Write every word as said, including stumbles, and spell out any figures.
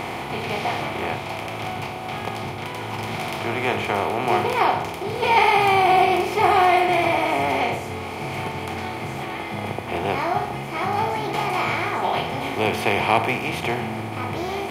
Did you get that one? Yeah. Do it again, Charlotte. One more. Yay, Charlotte! And then, how, how are we gonna out? Let's say Happy Easter.